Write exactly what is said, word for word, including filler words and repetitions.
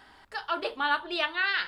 ก็เอาเด็กมารับเลี้ยงอ่ะ